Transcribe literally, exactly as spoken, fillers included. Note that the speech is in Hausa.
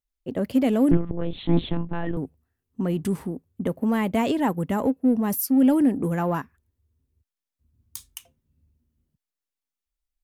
mai ɗauke da launin ruwan shan falo mai duhu da kuma da'ira guda uku masu launin ɗorawa.